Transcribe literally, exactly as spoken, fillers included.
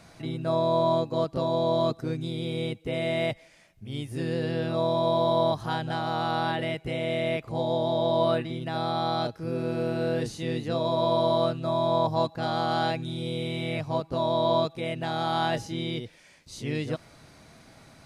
りのごとくにて水を離れて氷なく衆生のほかに仏なし衆生